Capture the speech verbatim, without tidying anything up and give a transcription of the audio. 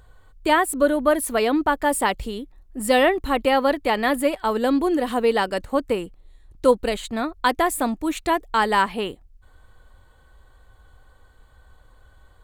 त्याचबरोबर स्वयंपाकासाठी जळणफाट्यावर त्यांना जे अवलंबून राहावे लागत होते, तो प्रश्न आता संपुष्टात आला आहे.